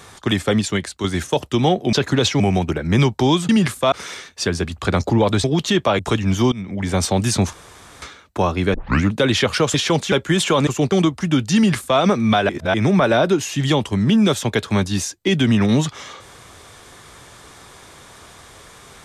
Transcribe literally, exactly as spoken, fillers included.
que les familles sont exposées fortement aux circulations au moment de la ménopause. six mille femmes, si elles habitent près d'un couloir de routier, par exemple près d'une zone où les incendies sont... Pour arriver à ce résultat, les chercheurs s'échantillent appuyés sur un échantillon de plus de dix mille femmes, malades et non malades, suivies entre mille neuf cent quatre-vingt-dix et deux mille onze.